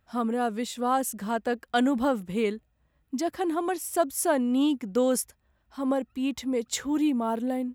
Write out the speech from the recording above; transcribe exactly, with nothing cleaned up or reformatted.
हमरा विश्वासघातक अनुभव भेल जखन हमर सबसँ नीक दोस्त हमर पीठमे छुरी मारलनि।